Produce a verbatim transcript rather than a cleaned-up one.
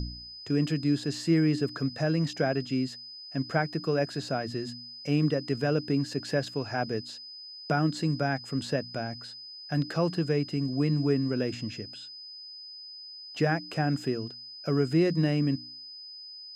to introduce a series of compelling strategies and practical exercises aimed at developing successful habits, bouncing back from setbacks, and cultivating win-win relationships. Jack Canfield, a revered name in